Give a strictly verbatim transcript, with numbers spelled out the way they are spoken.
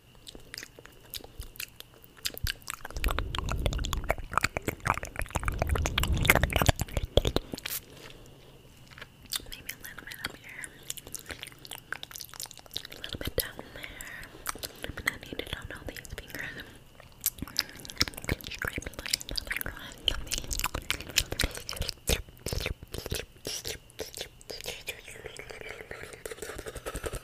Maybe a little bit up here. A little bit down there. But I need it on all these fingers. Scrape it like that across the knee.